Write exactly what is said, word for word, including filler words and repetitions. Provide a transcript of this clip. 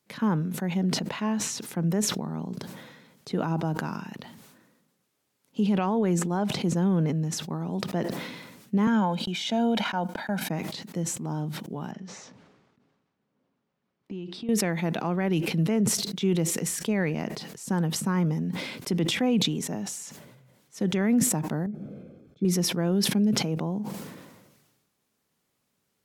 come for him to pass from this world to Abba God. He had always loved his own in this world, but now he showed how perfect this love was. The accuser had already convinced Judas Iscariot, son of Simon, to betray Jesus. So during supper, Jesus rose from the table,